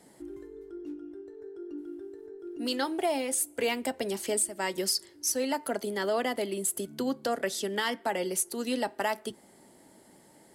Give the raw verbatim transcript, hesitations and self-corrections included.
Mi nombre es Priyanka Peñafiel Ceballos. Soy la coordinadora del Instituto Regional para el Estudio y la Práctica